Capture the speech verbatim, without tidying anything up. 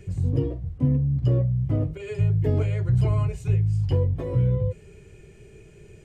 February twenty-sixth.